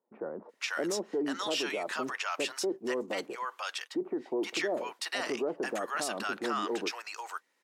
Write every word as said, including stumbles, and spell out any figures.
Insurance, Insurance, and they'll show you coverage options that fit your budget. Get your quote Get your today, quote today at Progressive dot com to join the over